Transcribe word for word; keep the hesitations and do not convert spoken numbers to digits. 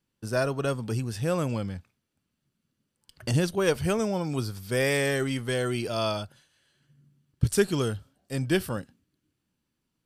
is that or whatever, but he was healing women. And his way of healing women was very, very uh, particular and different.